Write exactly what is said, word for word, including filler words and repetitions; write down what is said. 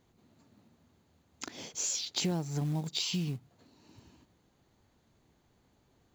сейчас замолчи